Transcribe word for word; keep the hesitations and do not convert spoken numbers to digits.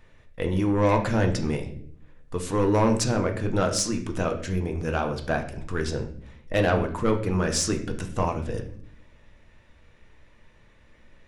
and you were all kind to me. But for a long time I could not sleep without dreaming that I was back in prison, and I would croak in my sleep at the thought of it.